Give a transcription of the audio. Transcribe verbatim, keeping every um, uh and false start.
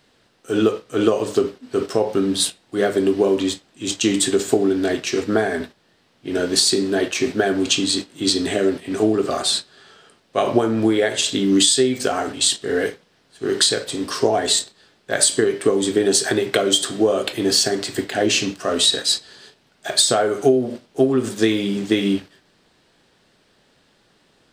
a lot, a lot of the, the problems we have in the world is, is due to the fallen nature of man. You know, the sin nature of man, which is, is inherent in all of us. But when we actually receive the Holy Spirit through accepting Christ, that Spirit dwells within us and it goes to work in a sanctification process. So all all of the the